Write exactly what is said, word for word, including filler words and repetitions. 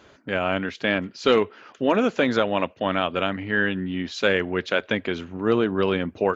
Yeah, I understand. So one of the things I want to point out that I'm hearing you say, which I think is really, really important.